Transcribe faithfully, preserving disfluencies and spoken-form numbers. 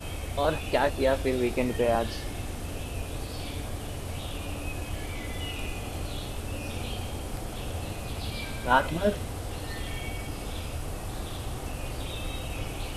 और क्या किया फिर वीकेंड पे आज? रात भर?